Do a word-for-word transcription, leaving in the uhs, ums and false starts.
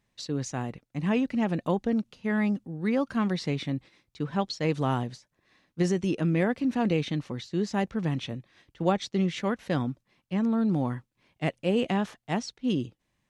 suicide and how you can have an open, caring, real conversation to help save lives. Visit the American Foundation for Suicide Prevention to watch the new short film and learn more at A F S P